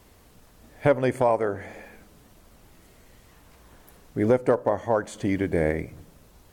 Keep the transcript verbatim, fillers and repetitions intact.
Heavenly Father, we lift up our hearts to you today.